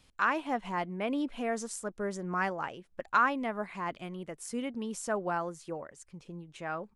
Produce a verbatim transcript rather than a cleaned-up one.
I have had many pairs of slippers in my life, but I never had any that suited me so well as yours," continued Joe.